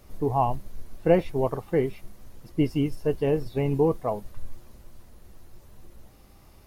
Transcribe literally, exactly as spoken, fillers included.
to harm freshwater fish species such as rainbow trout.